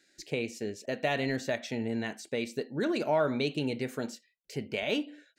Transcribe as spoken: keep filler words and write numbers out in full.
cases at that intersection in that space that really are making a difference today,